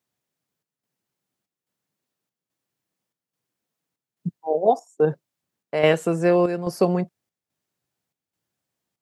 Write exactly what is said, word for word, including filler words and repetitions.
Nossa, essas eu eu não sou muito